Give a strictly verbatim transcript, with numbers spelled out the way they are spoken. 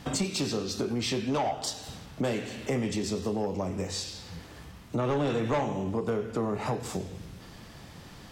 teaches us that we should not make images of the Lord like this. Not only are they wrong, but they're, they're unhelpful.